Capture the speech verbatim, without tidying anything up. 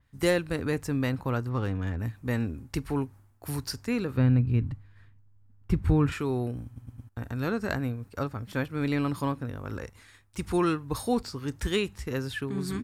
הבדל בעצם בין כל הדברים האלה, בין טיפול קבוצתי לבין נגיד טיפול שהוא, אני לא יודעת, אני עוד פעם, משתמש במילים לא נכונות כנראה, אבל טיפול בחוץ, ריטריט, איזשהו